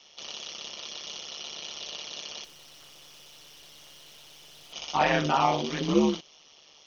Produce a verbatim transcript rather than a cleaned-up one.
I am now removed